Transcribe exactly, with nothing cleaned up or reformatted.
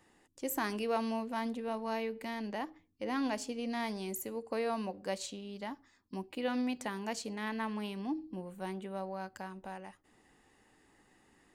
Kisangibwa mu buvanjuba bwa Uganda era nga kirinaanye ensibuko y'omugga Kiyira mu kilomita nga kinaana mu emu mu buvanjuba bwa Kampala.